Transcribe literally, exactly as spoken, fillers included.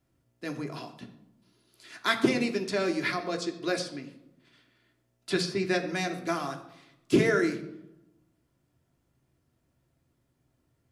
than we ought. I can't even tell you how much it blessed me to see that man of God carry